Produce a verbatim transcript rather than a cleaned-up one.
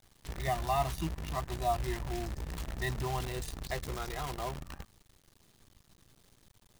We got a lot of super truckers out here who've been doing this X amount of, I don't know,